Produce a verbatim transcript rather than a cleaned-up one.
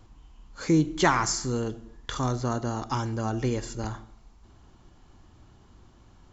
He just tottered and left.